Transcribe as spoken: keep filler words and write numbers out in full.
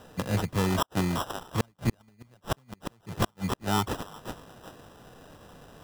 as opposed to right field. I mean, you got so many safety problems here.